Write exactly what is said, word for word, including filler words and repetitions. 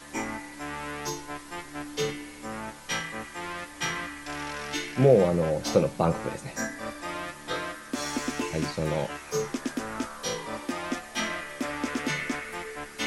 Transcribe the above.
もうあの人のバンコクですね。最初の